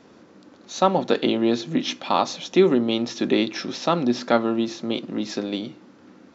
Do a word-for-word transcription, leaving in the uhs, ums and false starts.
some of the area's rich past still remains today through some discoveries made recently